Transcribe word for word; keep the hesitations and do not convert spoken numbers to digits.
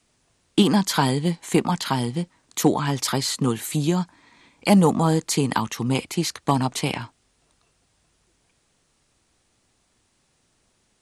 enogtredive femogtredive tooghalvtreds nul fire er nummeret til en automatisk båndoptager.